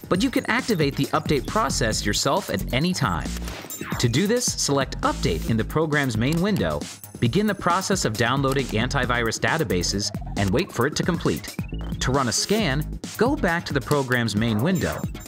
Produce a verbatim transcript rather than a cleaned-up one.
but you can activate the update process yourself at any time. To do this, select Update in the program's main window, begin the process of downloading antivirus databases, and wait for it to complete. To run a scan, go back to the program's main window,